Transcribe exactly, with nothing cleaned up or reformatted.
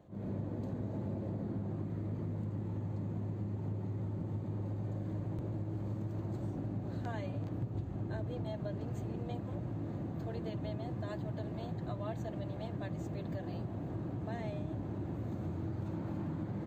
हाय, अभी मैं Berling Sweden में हूँ। थोड़ी देर में मैं ताज होटल में अवार्ड सेरेमनी में पार्टिसिपेट कर रही हूँ। बाय।